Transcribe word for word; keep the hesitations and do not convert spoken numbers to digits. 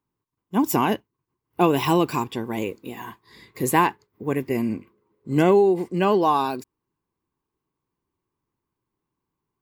No, it's not. Oh, the helicopter, right. Yeah. Because that would have been no, no logs.